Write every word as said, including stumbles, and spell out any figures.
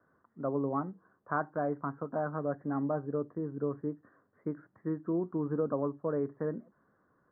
Double one. Third prize পাঁচশো টাকা দশটি number zero three zero six six three two two zero double four eight seven.